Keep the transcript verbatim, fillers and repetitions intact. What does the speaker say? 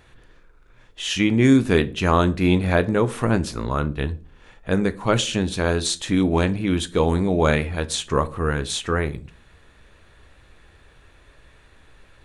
She knew that John Dean had no friends in London, and the questions as to when he was going away had struck her as strange.